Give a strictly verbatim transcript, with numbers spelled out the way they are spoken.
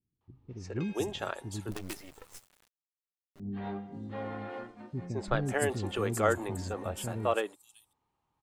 instead of wind chimes for the gazebo. Since my parents enjoy gardening so much, I thought I'd